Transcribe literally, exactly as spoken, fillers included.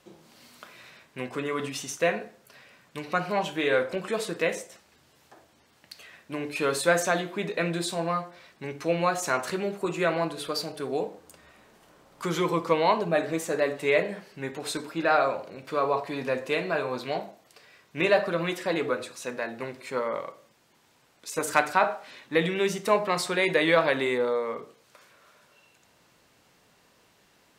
Donc au niveau du système. Donc maintenant je vais euh, conclure ce test. Donc euh, ce Acer Liquid M deux cent vingt, donc pour moi c'est un très bon produit à moins de soixante euros. Que je recommande malgré sa D A L T N. Mais pour ce prix là on peut avoir que des D A L T N malheureusement. Mais la colorimétrie elle est bonne sur cette dalle. Donc euh, ça se rattrape. La luminosité en plein soleil d'ailleurs elle est... Euh,